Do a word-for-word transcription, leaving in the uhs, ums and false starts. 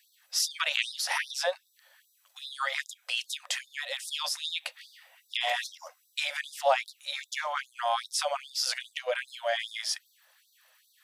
somebody else hasn't, when you're able to beat them to it, it feels like, and even if, like, you do it, you know, someone else is going to do it anyways.